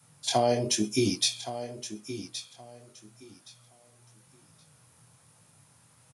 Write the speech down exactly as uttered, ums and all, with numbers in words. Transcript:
Time to eat. Time to eat. Time to eat.